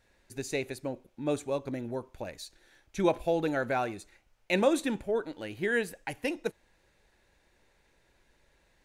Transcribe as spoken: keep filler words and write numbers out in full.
the safest, mo most welcoming workplace, to upholding our values. And most importantly, here is, I think, the